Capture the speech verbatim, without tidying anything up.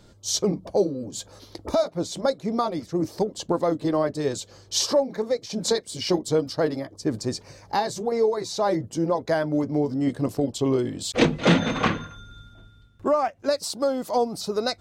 St Paul's. Purpose, make you money through thoughts-provoking ideas. Strong conviction tips and short-term trading activities. As we always say, do not gamble with more than you can afford to lose. Right, let's move on to the next